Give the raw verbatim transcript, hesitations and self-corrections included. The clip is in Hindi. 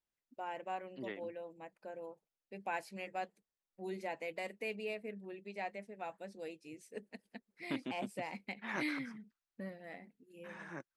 बार बार उनको जी। बोलो मत करो, फिर पांच मिनट बाद भूल जाते हैं, डरते भी है फिर भूल भी जाते हैं, फिर वापस वही चीज। ऐसा है। तो ये है।